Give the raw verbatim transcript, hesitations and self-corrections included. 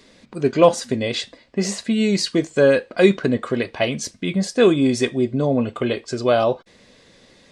with a gloss finish. This is for use with the open acrylic paints, but you can still use it with normal acrylics as well.